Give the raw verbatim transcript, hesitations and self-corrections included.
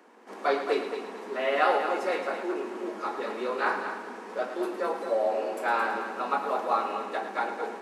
ไปติดแล้วไม่ใช่กระตุ้นผู้ขับอย่างเดียวนะกระตุ้นเจ้าของการระมัดระวังจัดการ